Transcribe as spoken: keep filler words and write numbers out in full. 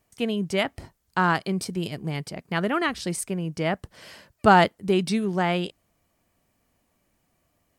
skinny dip uh, into the Atlantic. Now, they don't actually skinny dip, but they do lay